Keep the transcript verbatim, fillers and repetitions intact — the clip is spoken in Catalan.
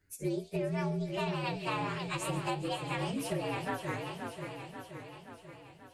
Sleep una única en el cara, assentat directament sobre la roca.